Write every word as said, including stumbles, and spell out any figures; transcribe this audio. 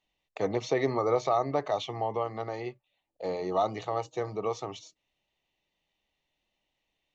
كان نفسي اجي المدرسة عندك عشان موضوع ان انا ايه، آه، يبقى عندي خمس ايام دراسة مش